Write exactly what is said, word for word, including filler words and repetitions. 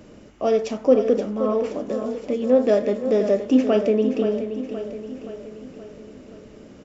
or the charcoal they put in their mouth or the the you know the the the the teeth whitening thing